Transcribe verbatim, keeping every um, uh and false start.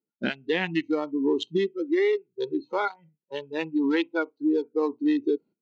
And then if you want to go sleep again, then it's fine. And then you wake up three o'clock, three thirty.